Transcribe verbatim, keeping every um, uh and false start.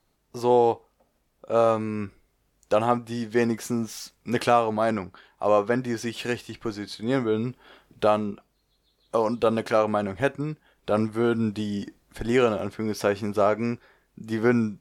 so, ähm, dann haben die wenigstens eine klare Meinung. Aber wenn die sich richtig positionieren würden, dann äh, und dann eine klare Meinung hätten, dann würden die Verlierer in Anführungszeichen sagen, die würden